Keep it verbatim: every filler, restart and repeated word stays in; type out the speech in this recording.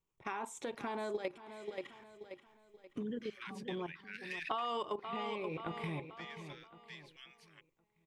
Pasta kind of like, kind of like, kind of like, kind of like. What do they call them? Like, oh, okay, okay, okay. These, okay. These ones